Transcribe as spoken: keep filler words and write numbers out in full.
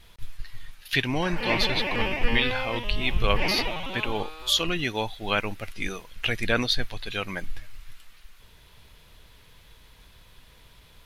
Firmó entonces con Milwaukee Bucks, pero solo llegó a jugar un partido, retirándose posteriormente.